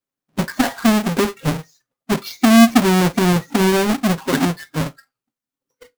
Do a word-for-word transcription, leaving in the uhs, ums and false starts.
except for the bookcase, which seemed to be missing a single important book.